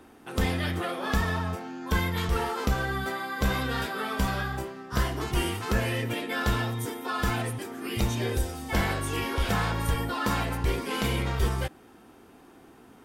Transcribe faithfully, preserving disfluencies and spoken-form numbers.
When I grow up, when I grow up, when I grow up, I will be brave enough to fight the creatures that you have to fight beneath the